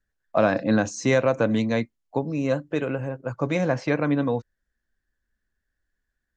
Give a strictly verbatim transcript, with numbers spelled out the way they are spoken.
Ahora, en la sierra también hay comidas, pero las, las comidas de la sierra a mí no me gustan.